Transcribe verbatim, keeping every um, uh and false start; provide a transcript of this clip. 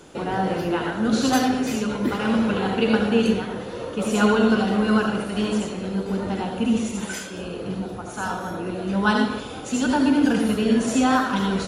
del verano. No solamente si lo comparamos con la prepandemia, que se ha vuelto la nueva referencia teniendo en cuenta la crisis que hemos pasado a nivel global, sino también en referencia a los